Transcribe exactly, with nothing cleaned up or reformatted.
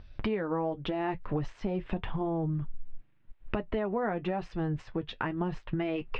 Dear old Jack was safe at home. But there were adjustments which I must make.